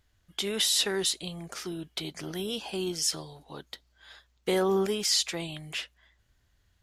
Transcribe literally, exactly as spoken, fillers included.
Producers included Lee Hazlewood, Billy Strange.